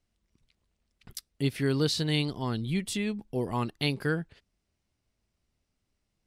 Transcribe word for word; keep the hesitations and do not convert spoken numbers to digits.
If you're listening on YouTube or on Anchor,